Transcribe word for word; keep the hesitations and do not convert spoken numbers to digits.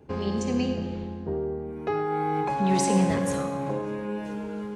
mean to me? And you were singing that song.